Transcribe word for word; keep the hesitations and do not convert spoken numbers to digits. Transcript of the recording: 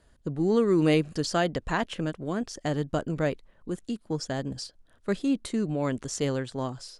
The Boolooroo may decide to patch him at once," added Button-Bright, with equal sadness, for he too mourned the sailor's loss.